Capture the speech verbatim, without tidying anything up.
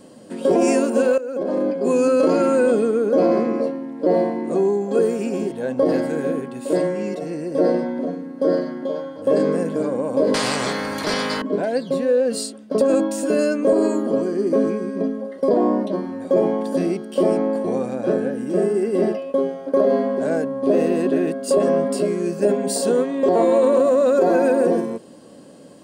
Hear the words, oh wait, I never defeated them at all. I just took them away and hoped they'd keep quiet. I'd better tend to them some more.